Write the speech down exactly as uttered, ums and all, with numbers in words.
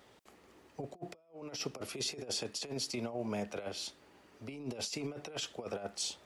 Ocupa una superfície de set-cents dinou metres, vint decímetres quadrats.